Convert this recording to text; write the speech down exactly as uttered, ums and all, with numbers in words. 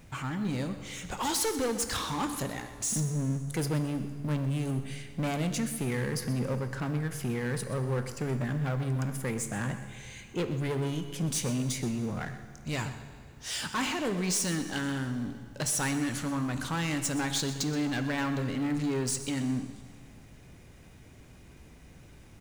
harm you, but also builds confidence. Because mm-hmm. when you when you manage your fears, when you overcome your fears or work through them, however you want to phrase that, it really can change who you are. Yeah. I had a recent um, assignment from one of my clients. I'm actually doing a round of interviews in